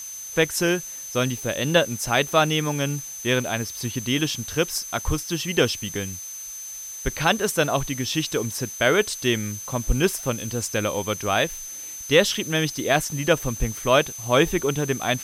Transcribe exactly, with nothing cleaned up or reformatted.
Wechsel sollen die veränderten Zeitwahrnehmungen während eines psychedelischen Trips akustisch widerspiegeln. Bekannt ist dann auch die Geschichte um Syd Barrett, dem Komponist von Interstellar Overdrive. Der schrieb nämlich die ersten Lieder von Pink Floyd häufig unter dem Einfluss